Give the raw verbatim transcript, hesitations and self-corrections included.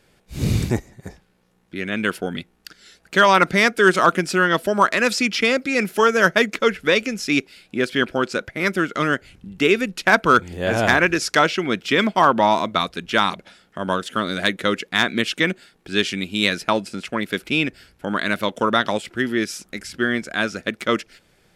Be an ender for me. The Carolina Panthers are considering a former N F C champion for their head coach vacancy. E S P N reports that Panthers owner David Tepper yeah. has had a discussion with Jim Harbaugh about the job. Harbaugh is currently the head coach at Michigan, position he has held since twenty fifteen. Former N F L quarterback, also previous experience as the head coach